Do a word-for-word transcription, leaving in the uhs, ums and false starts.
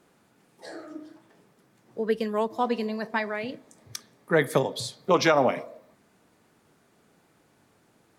We'll begin roll call, beginning with my right. Greg Phillips. Bill Genoway.